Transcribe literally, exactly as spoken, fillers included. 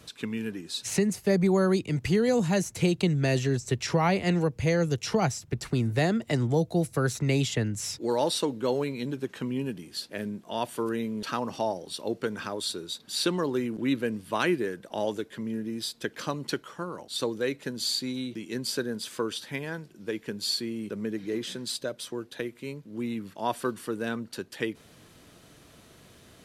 communities. Since February, Imperial has taken measures to try and repair the trust between them and local First Nations. We're also going into the communities and offering town halls, open houses. Similarly, we've invited all the communities to come to Curl so they can see the incidents firsthand. They can see the mitigation steps we're taking. We've offered for them to take